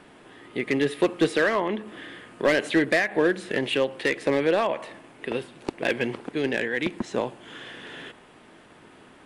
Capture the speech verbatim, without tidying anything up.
You can just flip this around, run it through backwards, and she'll take some of it out. Because I've been doing that already. So